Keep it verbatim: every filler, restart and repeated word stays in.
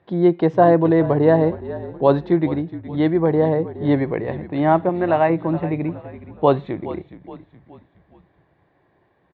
कि ये कैसा है, बोले बढ़िया है, पॉजिटिव डिग्री, ये भी बढ़िया है, ये भी बढ़िया है। तो यहाँ पे हमने लगाई कौन सी डिग्री, पॉजिटिव डिग्री।